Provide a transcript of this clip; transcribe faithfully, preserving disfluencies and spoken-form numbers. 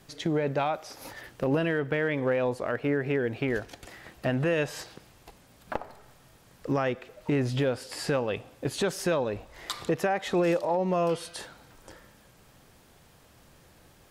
two red dots, the linear bearing rails are here, here, and here. And this, like, is just silly. It's just silly. It's actually almost